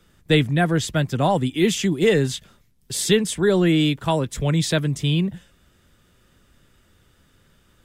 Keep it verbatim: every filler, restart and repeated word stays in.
They've never spent it all. The issue is, since really, call it twenty seventeen,